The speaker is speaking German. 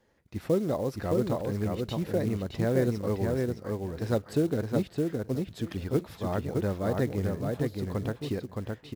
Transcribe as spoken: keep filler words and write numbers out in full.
Die folgende Ausgabe taucht ein wenig tiefer in die Materie des Euro. Deshalb zögert, deshalb zögert und nicht züglich Rückfragen oder weitergehende Infos zu kontaktieren.